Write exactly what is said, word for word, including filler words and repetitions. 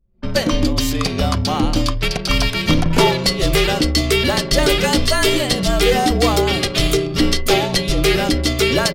pero siga más. Oye, mira, la charca está llena de agua.